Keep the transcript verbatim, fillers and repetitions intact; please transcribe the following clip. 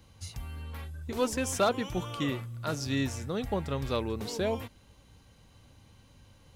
E você sabe por que, às vezes, não encontramos a lua no céu?